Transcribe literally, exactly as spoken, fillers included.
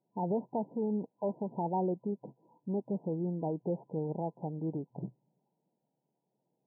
Adostasun oso zabaletik nekez egin daitezke urrats handirik.